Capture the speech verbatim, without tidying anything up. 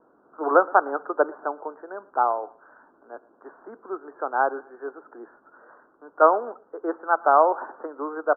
o lançamento da missão continental, né? Discípulos missionários de Jesus Cristo. Então, esse Natal, sem dúvida,